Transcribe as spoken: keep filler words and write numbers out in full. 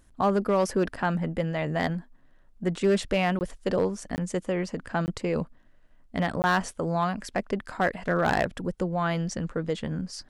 All the girls who had come had been there then. The Jewish band with fiddles and zithers had come too, and at last the long-expected cart had arrived with the wines and provisions.